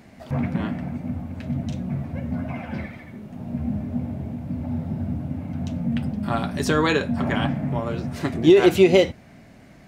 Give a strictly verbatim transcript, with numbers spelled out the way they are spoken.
Okay. Uh, is there a way to... Okay, well, there's... You, if you hit